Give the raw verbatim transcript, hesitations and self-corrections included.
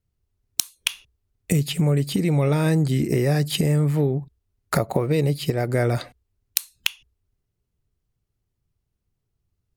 Ekimuli kiri mu langi eya kyenvu, kakobe ne kiragala.